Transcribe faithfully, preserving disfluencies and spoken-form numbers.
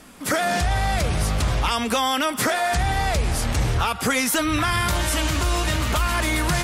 Praise, I'm gonna praise. I praise the mountain moving body.